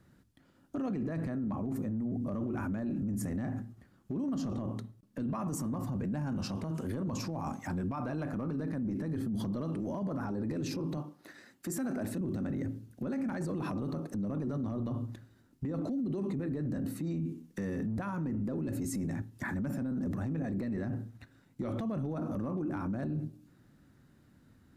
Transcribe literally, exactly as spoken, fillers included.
الراجل ده كان معروف انه رجل اعمال من سيناء وله نشاطات البعض صنفها بانها نشاطات غير مشروعه، يعني البعض قال لك الراجل ده كان بيتاجر في المخدرات وقبض على رجال الشرطه في سنه ألفين وثمانية. ولكن عايز اقول لحضرتك ان الراجل ده النهارده بيقوم بدور كبير جدا في دعم الدوله في سيناء. يعني مثلا ابراهيم العرجاني ده يعتبر هو رجل اعمال